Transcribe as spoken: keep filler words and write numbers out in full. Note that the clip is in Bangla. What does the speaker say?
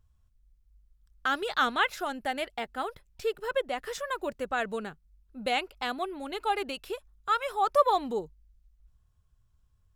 আমি আমার সন্তানের অ্যাকাউন্ট ঠিকভাবে দেখাশোনা করতে পারব না, ব্যাঙ্ক এমন মনে করে দেখে আমি হতভম্ব।